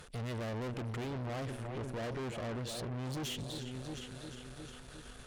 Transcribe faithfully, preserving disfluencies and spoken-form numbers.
In it I lived a dream life with writers, artists, and musicians.